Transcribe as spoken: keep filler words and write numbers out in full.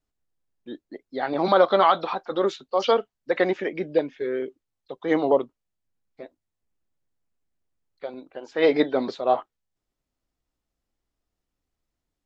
يعني هم لو كانوا عدوا حتى دور ال ستاشر ده كان يفرق جدا في تقييمه برضه. كان كان كان سيء جدا بصراحه.